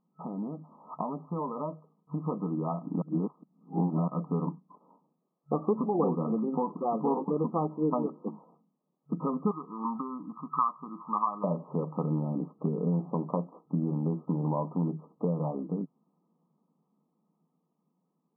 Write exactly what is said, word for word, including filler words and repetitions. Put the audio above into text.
Yani, ama şey olarak FIFA'dır ya. Yani, atıyorum. Ya futbol oyunu. Bir sporları takip ediyorsun. Tabii tabii N B A iki K serisini hala şey yaparım yani işte en son kaç çıktı yirmi beş mi yirmi altı mı çıktı herhalde.